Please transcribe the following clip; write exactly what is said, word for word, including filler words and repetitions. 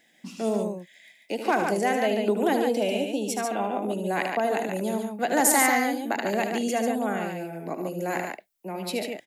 Ừ. Cái khoảng thời gian đấy đúng là như thế. Thì sau đó bọn mình lại quay lại với nhau. Vẫn là xa nhé. Bạn ấy lại đi ra nước ngoài, bọn mình lại nói chuyện.